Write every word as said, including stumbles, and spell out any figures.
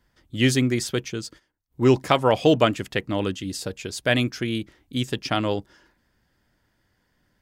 using these switches. We'll cover a whole bunch of technologies such as spanning tree, ether channel,